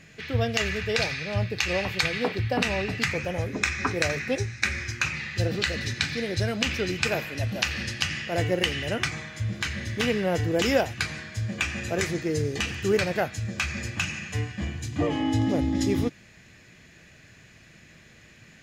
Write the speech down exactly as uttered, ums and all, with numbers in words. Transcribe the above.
Esto va en gabinete grande, ¿no? Antes probamos un gabinete tan tipo tan que era este, que resulta que tiene que tener mucho litraje la caja para que rinda, ¿no? Miren la naturalidad, parece que estuvieran acá. Bueno, disfruten.